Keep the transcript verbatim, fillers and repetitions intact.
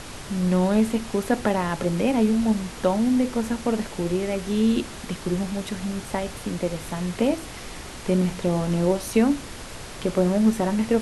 no es excusa para aprender. Hay un montón de cosas por descubrir allí. Descubrimos muchos insights interesantes de nuestro negocio que podemos usar a nuestro